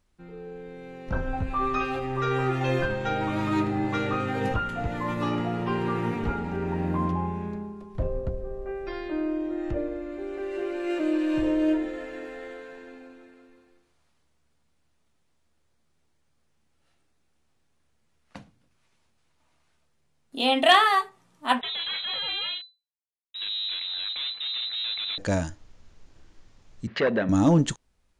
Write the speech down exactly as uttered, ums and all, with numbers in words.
ఏంట్రా ఇచ్చేద్దామా ఉంచు